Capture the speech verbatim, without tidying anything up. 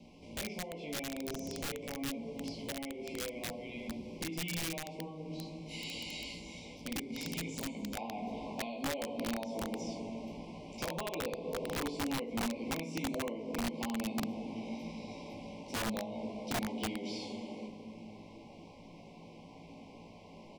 Thanks for watching, guys. Rate, comment, subscribe if you haven't already. Did you eat last words? It's like a dime. Uh, no, no last words. Tell Bob to post some more if you want, if you want to see more in the comment. Send uh, some more gears.